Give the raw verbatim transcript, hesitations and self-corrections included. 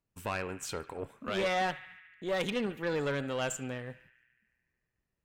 violent circle, right? Yeah. Yeah, he didn't really learn the lesson there.